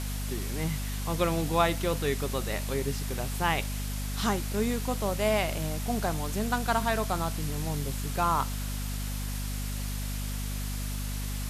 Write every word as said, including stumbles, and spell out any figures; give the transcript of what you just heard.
というね、まあ、これもご愛嬌ということでお許しください。はい、ということで、えー、今回も前段から入ろうかなというふうに思うんですが、